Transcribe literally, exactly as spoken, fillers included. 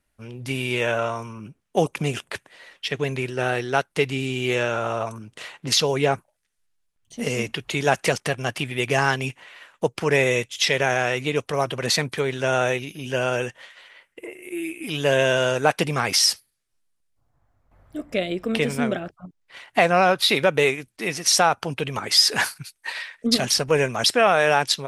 di ehm, oat milk, cioè quindi il, il latte di, ehm, di soia Sì, e sì. tutti i latti alternativi vegani. Oppure c'era, ieri ho provato per esempio il, il- il latte di mais, Ok, come che ti è non è- sembrato? eh, no, sì, vabbè, eh, sa appunto di mais, c'ha il sapore del mais, però era insomma